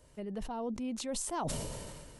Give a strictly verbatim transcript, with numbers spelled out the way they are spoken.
Edit the file deeds yourself.